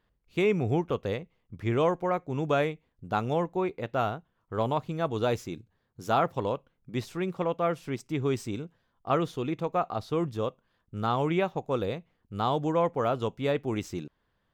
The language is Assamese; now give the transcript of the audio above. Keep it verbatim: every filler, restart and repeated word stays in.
সেই মুহূৰ্ততে ভিৰৰ পৰা কোনোবাই ডাঙৰকৈ এটা ৰণশিঙা বজাইছিল, যাৰ ফলত বিশৃংখলতাৰ সৃষ্টি হৈছিল আৰু চলি থকা আশ্চৰ্যত নাৱৰীয়াসকলে নাওবোৰৰ পৰা জঁপিয়াই পৰিছিল।